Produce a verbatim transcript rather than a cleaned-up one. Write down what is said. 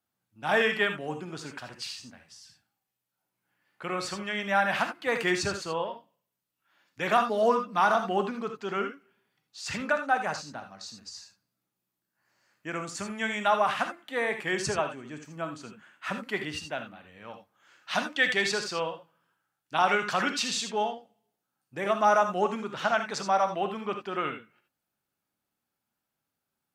나에게 모든 것을 가르치신다 했어요. 그런 성령이 내 안에 함께 계셔서 내가 말한 모든 것들을 생각나게 하신다 말씀했어요. 여러분, 성령이 나와 함께 계셔가지고, 이제 중요한 것은 함께 계신다는 말이에요. 함께 계셔서 나를 가르치시고 내가 말한 모든 것, 하나님께서 말한 모든 것들을